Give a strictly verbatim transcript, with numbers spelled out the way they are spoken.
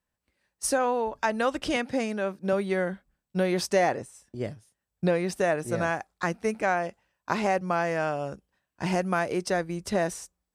So I know the campaign of know your know your status. Yes. Know your status. Yes. And I, I think I I had my uh I had my H I V test